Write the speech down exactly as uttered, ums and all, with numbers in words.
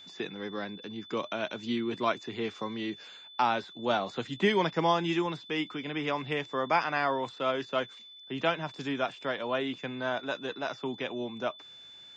sit in the river end, and you've got uh, a view we'd like to hear from you as well. So if you do want to come on, you do want to speak, we're going to be on here for about an hour or so. So you don't have to do that straight away. You can uh, let the, let us all get warmed up